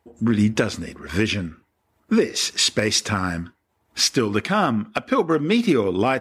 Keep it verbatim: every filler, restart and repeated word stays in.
really does need revision. This Space Time. Still to come, a Pilbara meteor lights